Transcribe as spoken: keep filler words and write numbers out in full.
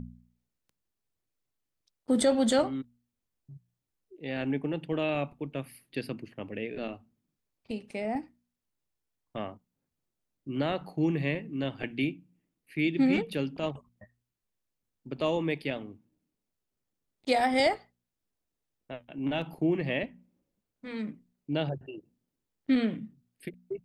पूछो पूछो। हम्म, यार मेरे को ना थोड़ा आपको टफ जैसा पूछना पड़ेगा। ठीक है। हाँ। ना खून है ना हड्डी, फिर भी हम्म। चलता हूँ। बताओ मैं क्या हूँ। क्या है? हाँ, ना खून है हम्म। ना हड्डी, हम्म। फिर भी